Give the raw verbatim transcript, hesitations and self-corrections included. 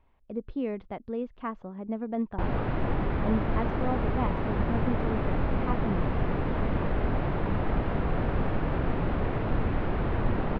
It appeared that Blaze Castle had never been thought of, and as for all the rest, there was nothing to regret but happened next.